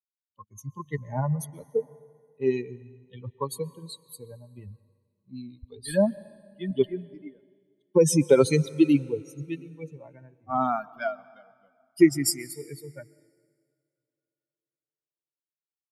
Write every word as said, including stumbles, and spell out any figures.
porque sí, porque me da más plata, eh, en los call centers se ganan bien. Y pues, mira, ¿quién, yo, ¿quién diría? Pues sí, pero si es bilingüe, si es bilingüe se va a ganar bien. Ah, claro, claro, claro. Sí, sí, sí, eso, eso está.